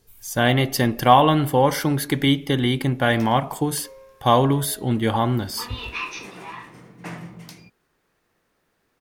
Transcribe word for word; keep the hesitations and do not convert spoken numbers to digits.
Seine zentralen Forschungsgebiete liegen bei Markus, Paulus und Johannes.